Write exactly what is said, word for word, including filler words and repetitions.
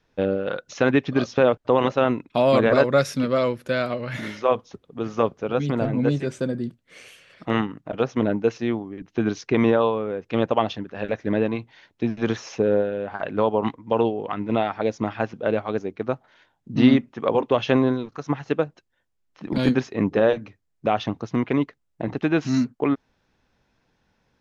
آه، السنه دي بتدرس فيها يعتبر مثلا حوار بقى مجالات ورسم ك- بقى وبتاع بالظبط بالظبط الرسم مميتة مميتة الهندسي. السنة دي. امم الرسم الهندسي، وبتدرس كيمياء، والكيمياء طبعا عشان بتأهلك لمدني. بتدرس آه، اللي هو بر- برضو عندنا حاجه اسمها حاسب آلي وحاجه زي كده. دي امم. بتبقى برضو عشان القسم حاسبات. ايوه. وبتدرس انتاج، ده عشان قسم ميكانيكا. يعني انت بتدرس امم. كل